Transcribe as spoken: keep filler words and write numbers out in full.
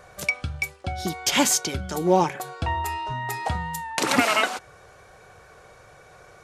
He tested the water.